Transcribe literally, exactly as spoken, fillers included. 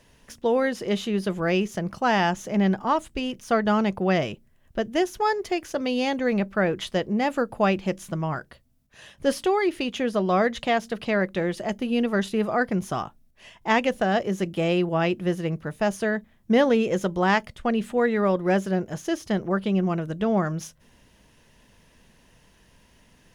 explores issues of race and class in an offbeat, sardonic way, but this one takes a meandering approach that never quite hits the mark. The story features a large cast of characters at the University of Arkansas. Agatha is a gay, white visiting professor. Millie is a black, twenty-four-year-old resident assistant working in one of the dorms.